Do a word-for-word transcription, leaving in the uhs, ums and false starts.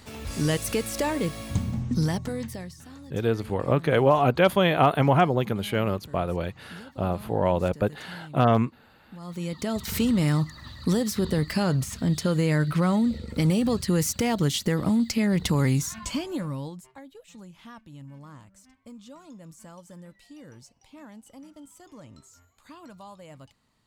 Let's get started. Leopards are solid. It is a four. Okay, well, I definitely, uh, and we'll have a link in the show notes, by the way, uh, for all that. But um, while the adult female lives with their cubs until they are grown and able to establish their own territories. Ten-year-olds are usually happy and relaxed, enjoying themselves and their peers, parents, and even siblings, proud of all they have accomplished.